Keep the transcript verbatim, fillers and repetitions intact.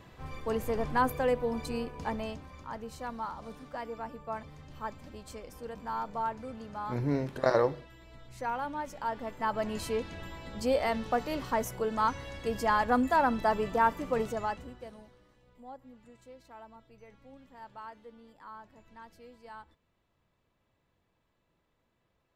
પોલીસે ઘટના સ્થળે પહોંચી અને આ દિશામાં વધુ કાર્યવાહી પણ હાથ ધરી છે। સુરતના બારડોલીમાં શાળામાં જ આ ઘટના બની છે, જે એમ પટેલ હાઈસ્કૂલમાં કે જ્યાં રમતા રમતા વિદ્યાર્થી પડી જવાથી તેનું મોત નીપજ્યું છે। શાળામાં પીરિયડ પૂર્ણ થયા બાદની આ ઘટના છે, જ્યાં